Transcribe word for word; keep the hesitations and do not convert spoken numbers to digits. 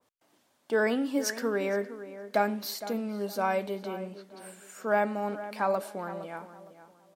During his career, Dunston resided in Fremont, California.